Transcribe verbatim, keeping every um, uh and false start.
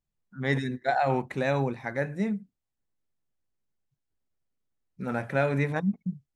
ميدن بقى وكلاو والحاجات دي. انا كلاو دي فاهم.